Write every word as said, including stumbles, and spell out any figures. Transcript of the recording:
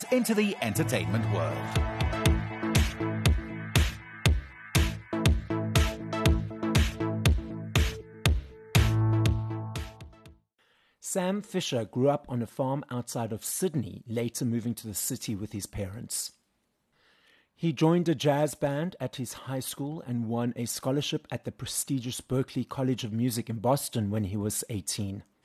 into the entertainment world. Sam Fisher grew up on a farm outside of Sydney, later moving to the city with his parents. He joined a jazz band at his high school and won a scholarship at the prestigious Berklee College of Music in Boston when he was eighteen.